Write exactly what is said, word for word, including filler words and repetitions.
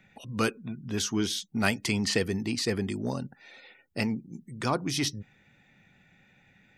But this was nineteen seventy, seventy-one. And God was just